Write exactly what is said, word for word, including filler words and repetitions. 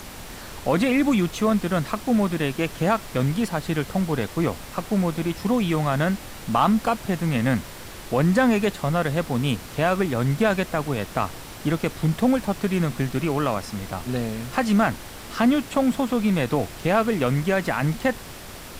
어제 일부 유치원들은 학부모들에게 개학 연기 사실을 통보를 했고요. 학부모들이 주로 이용하는 맘카페 등에는 원장에게 전화를 해보니 개학을 연기하겠다고 했다. 이렇게 분통을 터뜨리는 글들이 올라왔습니다. 네. 하지만 한유총 소속임에도 개학을 연기하지 않겠,